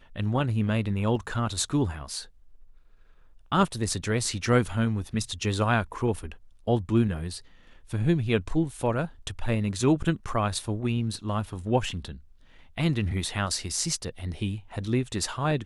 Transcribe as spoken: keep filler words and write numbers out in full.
and one he made in the old Carter schoolhouse. After this address he drove home with Mister Josiah Crawford, Old Bluenose, for whom he had pulled fodder to pay an exorbitant price for Weem's Life of Washington, and in whose house his sister and he had lived as hired